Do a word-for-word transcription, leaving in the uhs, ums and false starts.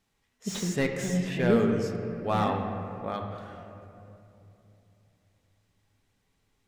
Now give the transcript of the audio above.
Six shows. Wow. Wow.